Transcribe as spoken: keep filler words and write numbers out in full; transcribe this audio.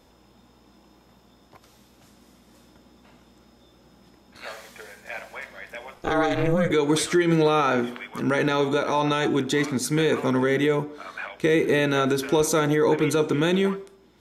Alright, here we go. We're streaming live. And right now we've got All Night with Jason Smith on the radio. Okay, and uh, this plus sign here opens up the menu.